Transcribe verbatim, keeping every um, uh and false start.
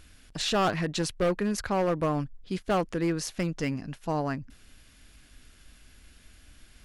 A shot had just broken his collarbone. He felt that he was fainting and falling.